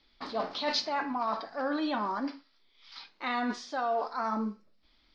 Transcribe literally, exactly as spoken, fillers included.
You'll catch that moth early on. And so um,